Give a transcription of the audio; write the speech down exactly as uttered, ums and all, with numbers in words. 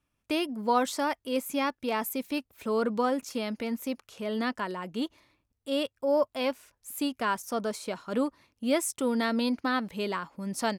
प्रत्येक वर्ष Asia Pacific floorball championship खेल्नका लागि एओएफसीका सदस्यहरू यस टुर्नामेन्टमा भेला हुन्छन्।